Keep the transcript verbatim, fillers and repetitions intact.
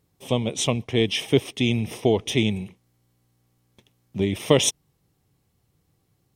them. It's on page fifteen fourteen. The first